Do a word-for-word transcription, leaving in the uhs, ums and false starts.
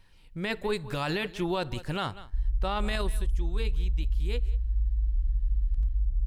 में कोई गालड़ चूहा दिक्खना तां में उस चूहे गी दिक्खियै